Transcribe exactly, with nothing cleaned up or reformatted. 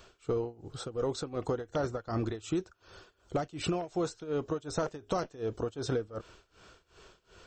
și eu să vă rog să mă corectați dacă am greșit, la Chișinău au fost procesate toate procesele verbale